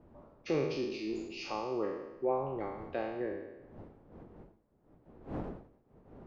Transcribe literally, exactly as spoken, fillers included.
政治局常委汪洋担任。